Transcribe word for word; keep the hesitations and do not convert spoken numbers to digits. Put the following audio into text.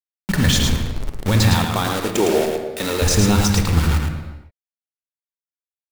Commission went out by another door in a less elastic manner.